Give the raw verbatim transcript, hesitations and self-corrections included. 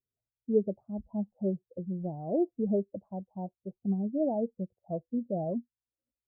He is a podcast host as well. He hosts the podcast Systemize Your Life with Kelsey Joe.